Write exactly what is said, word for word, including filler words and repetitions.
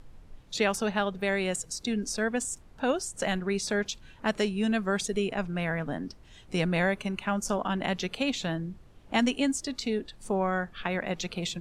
She also held various student service posts and research at the University of Maryland, the American Council on Education, and the Institute for Higher Education